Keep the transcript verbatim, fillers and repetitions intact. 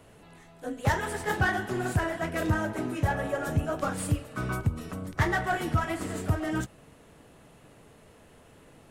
Don Diablo se ha escapado, tú no sabes la que armado, ten cuidado, yo lo digo por sí. Anda por rincones y se esconde en los...